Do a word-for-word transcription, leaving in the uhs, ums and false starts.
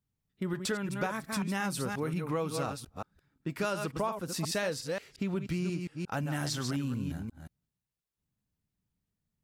He returns back to Nazareth where he grows up, because the prophecy says he would be a Nazarene.